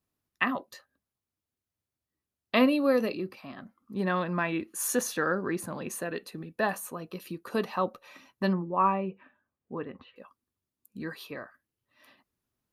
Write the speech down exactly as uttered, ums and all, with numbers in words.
out anywhere that you can. You know, and my sister recently said it to me best, like, if you could help, then why wouldn't you? You're here.